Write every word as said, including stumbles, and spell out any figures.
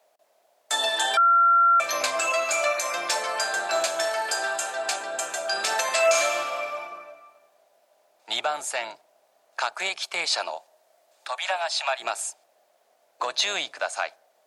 にばん線各駅停車の扉が閉まります。ご注意ください。